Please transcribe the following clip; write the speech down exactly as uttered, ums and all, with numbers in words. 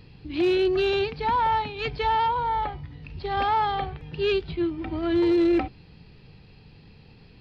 ভেঙে যায় যা যা কিছু বল